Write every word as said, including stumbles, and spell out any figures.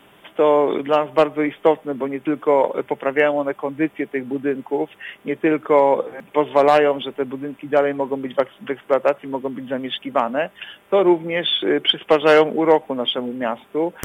to dla nas bardzo istotne, bo nie tylko poprawiają one kondycję tych budynków, nie tylko pozwalają, że te budynki dalej mogą być w eksploatacji, mogą być zamieszkiwane, to również przysparzają uroku naszemu miastu.